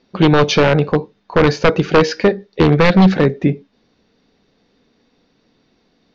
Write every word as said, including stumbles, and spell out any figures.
Clima oceanico, con estati fresche e inverni freddi.